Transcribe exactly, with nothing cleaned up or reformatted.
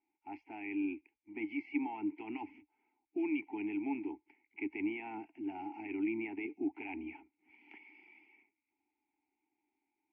hasta el bellísimo Antonov, único en el mundo que tenía la aerolínea de Ucrania.